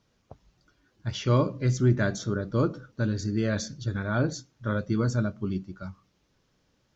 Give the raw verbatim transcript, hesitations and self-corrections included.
Això és veritat sobretot de les idees generals relatives a la política.